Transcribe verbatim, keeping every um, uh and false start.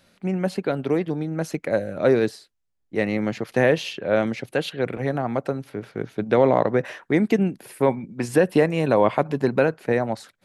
مين ماسك اندرويد ومين ماسك اي او اس. يعني ما شفتهاش آه، ما شفتهاش غير هنا عامة في في في الدول العربية، ويمكن في بالذات يعني لو احدد البلد فهي مصر.